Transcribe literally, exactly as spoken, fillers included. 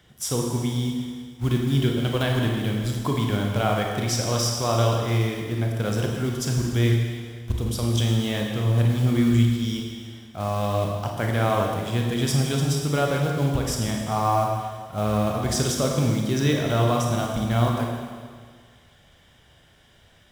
celkový hudební dojem, nebo ne hudební dojem, zvukový dojem právě, který se ale skládal i jednak teda z reprodukce hudby, potom samozřejmě toho herního využití a, a tak dále. Takže, takže snažil jsem se to brát takhle komplexně a, a abych se dostal k tomu vítězi a dál vás nenapínal, tak